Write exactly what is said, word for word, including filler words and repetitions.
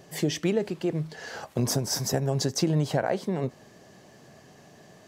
für Spieler gegeben und sonst, sonst werden wir unsere Ziele nicht erreichen. Und